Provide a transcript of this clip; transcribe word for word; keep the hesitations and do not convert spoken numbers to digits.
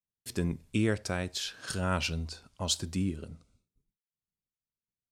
eertijds grazend als de dieren.